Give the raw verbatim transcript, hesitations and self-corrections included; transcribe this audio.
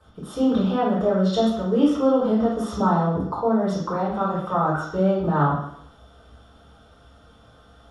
It seemed to him that there was just the least little hint of a smile in the corners of Grandfather Frog's big mouth.